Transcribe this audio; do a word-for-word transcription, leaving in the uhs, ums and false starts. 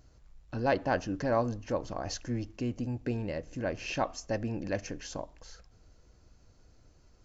A light touch will cut off drops of excruciating pain and feel like sharp stabbing electric shocks.